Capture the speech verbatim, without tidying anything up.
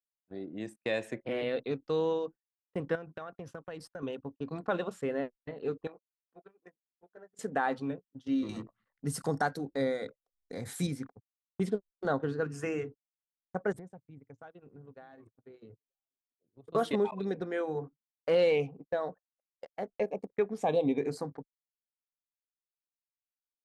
E esquece que É, eu tô tentando dar uma atenção pra isso também, porque como eu falei a você, né, eu tenho pouca ne pouca necessidade, né, de Uhum. desse contato, eh eh, físico. Físico não, que eu quero dizer, a presença física, sabe, nos lugares, poder O eu gosto social, muito do meu do assim. meu é, então, é é é porque como sabe, amiga, eu sou um pouco